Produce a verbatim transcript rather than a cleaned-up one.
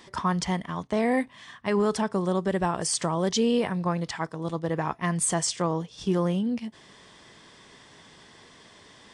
content out there. I will talk a little bit about astrology. I'm going to talk a little bit about ancestral healing.